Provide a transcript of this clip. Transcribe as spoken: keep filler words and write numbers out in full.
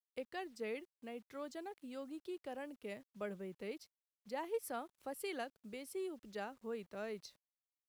एकर जड़ि नाइट्रोजनक यौगिकीकरणकेँ बढ़बैत अछि जाहिसँ फसिलक बेसी उपजा होइत अछि।